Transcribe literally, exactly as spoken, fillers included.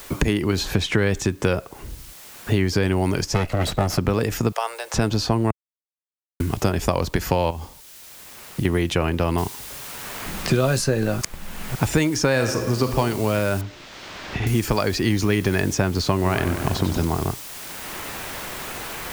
Pete was frustrated that he was the only one that was taking responsibility for the band in terms of songwriting. I don't know if that was before you rejoined or not. Did I say that? I think so. There's, there's a point where he felt like he was leading it in terms of songwriting or something like that.